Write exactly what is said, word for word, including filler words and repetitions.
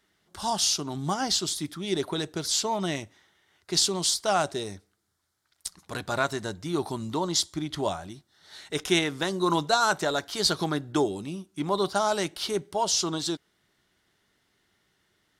possono mai sostituire quelle persone che sono state preparate da Dio con doni spirituali e che vengono date alla Chiesa come doni, in modo tale che possono esercitare